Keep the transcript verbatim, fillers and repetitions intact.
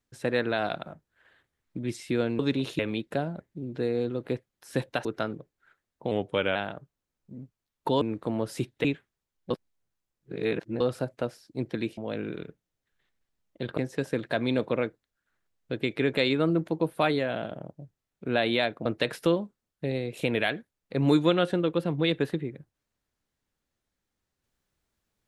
sería la visión dirigémica de lo que se está ejecutando, como para con, como sistema de todas estas inteligencias, como el, el conciencia es el camino correcto. Porque creo que ahí es donde un poco falla la I A, contexto eh, general. Es muy bueno haciendo cosas muy específicas.